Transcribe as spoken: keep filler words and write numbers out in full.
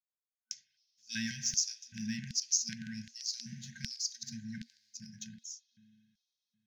They also set the limits of several physiological aspects of human intelligence.